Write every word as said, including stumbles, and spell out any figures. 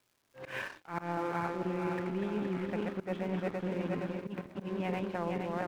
a który mi tak wydarzenie, że mi nie leciał